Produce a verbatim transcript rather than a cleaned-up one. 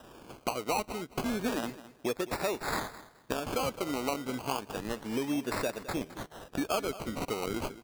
by watching T V with its hosts. Now, aside from the London haunting of Louis the Seventeenth, the other two stories